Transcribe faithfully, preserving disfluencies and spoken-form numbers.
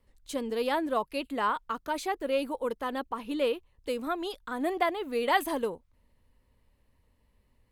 चंद्रयान रॉकेटला आकाशात रेघ ओढताना पाहिले तेव्हा मी आनंदाने वेडा झालो.